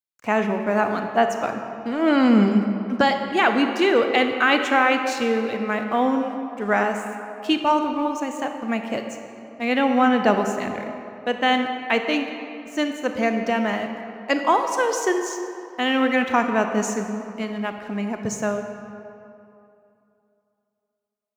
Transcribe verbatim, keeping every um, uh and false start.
Casual for that one. That's fun. Mm. But, yeah, we do, and I try to, in my own dress, keep all the rules I set for my kids. Like, I don't want a double standard. But then I think since the pandemic and also since and I know we're gonna talk about this in in an upcoming episode